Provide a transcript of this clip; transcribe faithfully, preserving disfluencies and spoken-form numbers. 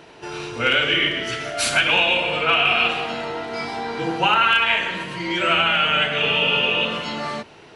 Vedit, Fenora, the wine virago.